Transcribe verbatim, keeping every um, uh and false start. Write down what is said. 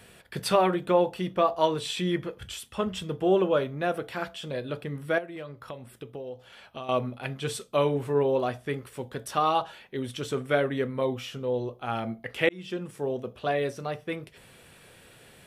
Qatari goalkeeper Al-Shib just punching the ball away, never catching it, looking very uncomfortable. Um, and just overall, I think for Qatar, it was just a very emotional um, occasion for all the players. And I think